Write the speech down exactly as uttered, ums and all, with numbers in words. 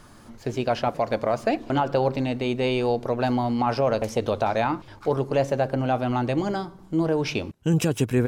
să zic așa, foarte proaste. În altă ordine de idei, o problemă majoră este dotarea. Ori lucrurile astea, dacă nu le avem la îndemână, nu reușim. În ceea ce privește